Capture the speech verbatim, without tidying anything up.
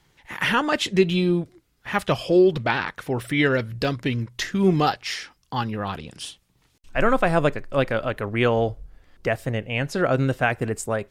How much did you have to hold back for fear of dumping too much on your audience? I don't know if I have like a like a like a real definite answer other than the fact that it's like